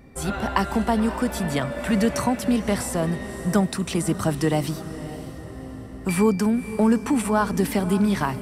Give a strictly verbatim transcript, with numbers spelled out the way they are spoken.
Zip accompagne au quotidien plus de trente mille personnes dans toutes les épreuves de la vie. Vos dons ont le pouvoir de faire des miracles.